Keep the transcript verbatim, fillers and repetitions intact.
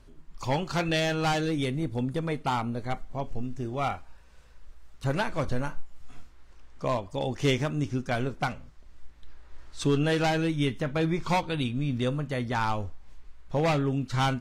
ของคะแนนรายละเอียดนี่ผมจะไม่ตามนะครับเพราะผมถือว่าชนะก็ชนะก็ก็โอเคครับนี่คือการเลือกตั้งส่วนในรายละเอียดจะไปวิเคราะห์กันอีกนี่เดี๋ยวมันจะยาวเพราะว่าลุงชาญ